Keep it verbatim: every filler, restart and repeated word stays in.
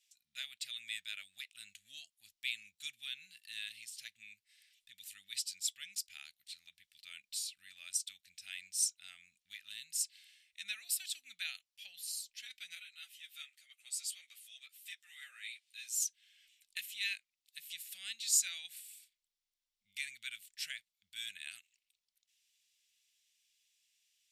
they were telling me about a wetland walk with Ben Goodwin. Uh, he's taking people through Western Springs Park, which a lot of people don't realise still contains um, wetlands. And they're also talking about pulse trapping. I don't know if you've um, come across this one before, but February is if you if you find yourself getting a bit of trap burnout,